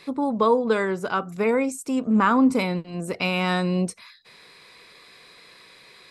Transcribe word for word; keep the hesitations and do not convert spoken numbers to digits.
multiple boulders up very steep mountains and